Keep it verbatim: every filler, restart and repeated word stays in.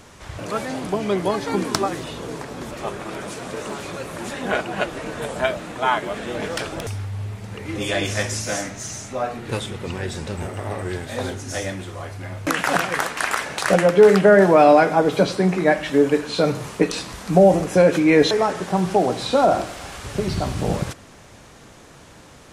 Bombem bons como flash. The A headstands. Does look amazing, doesn't it? Oh, yes. A M's arrived now. Well, you're doing very well. I, I was just thinking actually that it's, um, it's more than thirty years. I'd like to come forward. Sir, please come forward.